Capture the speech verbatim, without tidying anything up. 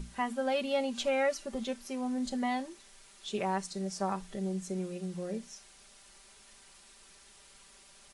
"Has the lady any chairs for the gypsy woman to mend?" she asked in a soft and insinuating voice.